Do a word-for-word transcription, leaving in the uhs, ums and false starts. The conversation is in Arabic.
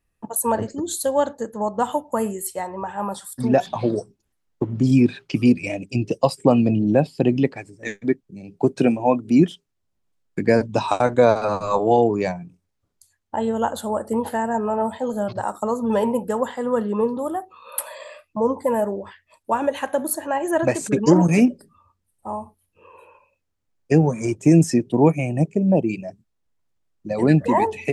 بس ما لقيتلوش صور توضحه كويس يعني، ما ما لا شفتوش. هو كبير كبير يعني، انت اصلا من لف رجلك هتتعبك من كتر ما هو كبير. بجد حاجة واو يعني. ايوه، لا شوقتني فعلا ان انا اروح الغردقه خلاص، بما ان الجو حلو اليومين دول ممكن اروح واعمل حتى. بص احنا عايزه ارتب بس برنامج اوعي، كده. اه. اوعي تنسي تروحي هناك المارينا. لو انت المكان.